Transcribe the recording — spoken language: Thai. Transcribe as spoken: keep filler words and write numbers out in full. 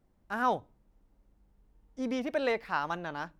อ้าวอีบีที่เป็นเลขามันน่ะนะ